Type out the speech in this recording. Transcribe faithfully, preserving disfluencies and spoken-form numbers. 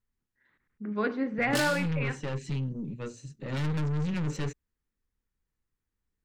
Vou de zero a Ah, oitenta. você assim, você. É, mas imagina você